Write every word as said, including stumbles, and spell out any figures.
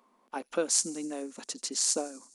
I personally know that it is so.